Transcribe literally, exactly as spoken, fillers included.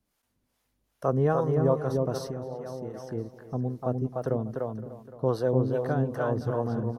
Tenia un lloc especial al circ, amb un petit tron, cosa única entre els romans.